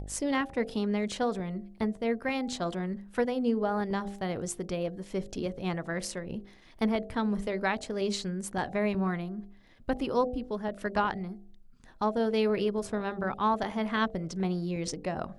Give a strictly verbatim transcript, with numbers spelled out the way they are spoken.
Soon after came their children and their grandchildren, for they knew well enough that it was the day of the fiftieth anniversary, and had come with their gratulations that very morning. But the old people had forgotten it, although they were able to remember all that had happened many years ago.